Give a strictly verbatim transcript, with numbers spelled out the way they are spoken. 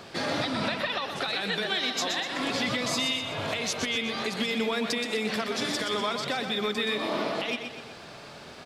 En Beckerovka, is het Milic? As you can see, a spin is being wanted in Karlovarska, is being wanted in eight.